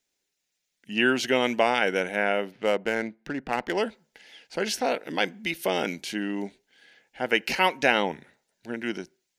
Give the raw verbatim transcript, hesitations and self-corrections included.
years gone by that have uh, been pretty popular. So I just thought it might be fun to have a countdown. We're going to do the